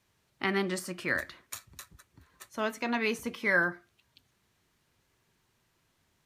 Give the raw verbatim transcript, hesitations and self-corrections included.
and then just secure it. So it's going to be secure